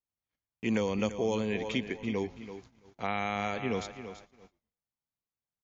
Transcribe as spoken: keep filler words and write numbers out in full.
you know, enough oil in it to keep it, you know, uh, you know,